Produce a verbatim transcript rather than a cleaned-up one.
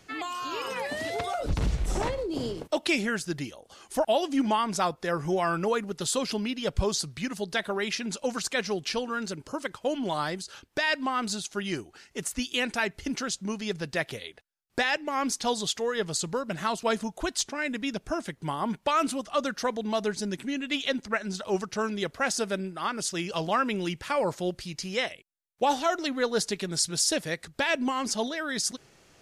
Okay, here's the deal. For all of you moms out there who are annoyed with the social media posts of beautiful decorations, overscheduled children's, and perfect home lives, Bad Moms is for you. It's the anti-Pinterest movie of the decade. Bad Moms tells a story of a suburban housewife who quits trying to be the perfect mom, bonds with other troubled mothers in the community, and threatens to overturn the oppressive and, honestly, alarmingly powerful P T A. While hardly realistic in the specific, Bad Moms hilariously...